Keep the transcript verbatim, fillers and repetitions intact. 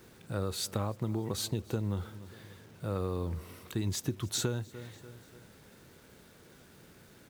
stát nebo vlastně ten, ty instituce